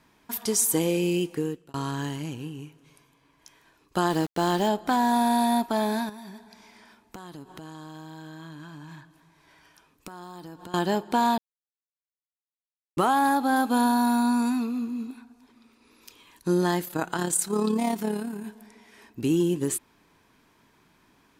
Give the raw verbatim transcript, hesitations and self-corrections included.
have to say goodbye. Ba da ba da ba ba, ba da ba, ba da ba da ba, ba ba ba. Life for us will never be the same.